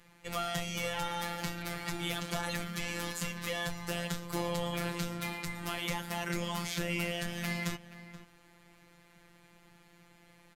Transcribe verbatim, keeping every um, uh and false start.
Моя, я полюбил тебя такой, моя хорошая.